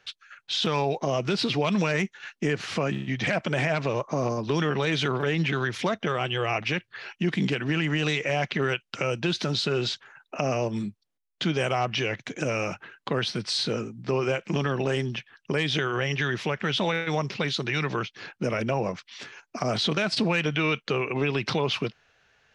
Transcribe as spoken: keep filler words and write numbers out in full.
So uh, this is one way. If uh, you happen to have a, a lunar laser ranger reflector on your object, you can get really, really accurate uh, distances um, to that object. Uh, of course, that's uh, though that lunar laser ranger reflector is only one place in the universe that I know of. Uh, so that's the way to do it uh, really close with